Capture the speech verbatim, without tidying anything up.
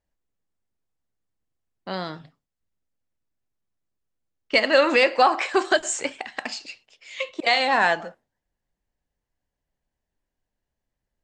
Ah, quero ver qual que você acha que que é errado.